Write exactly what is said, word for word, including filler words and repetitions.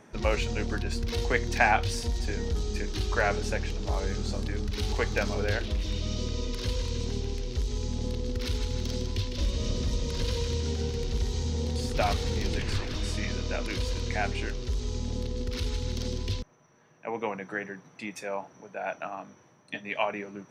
the motion looper just quick taps to, to grab a section of audio, so I'll do a quick demo there. Stop the music so you can see that that loop's been captured. And we'll go into greater detail with that um, in the audio loop.